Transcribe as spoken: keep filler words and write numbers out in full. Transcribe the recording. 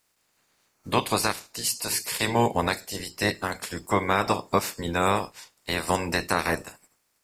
D'autres artistes screamo en activité incluent Comadre, Off Minor et Vendetta Red.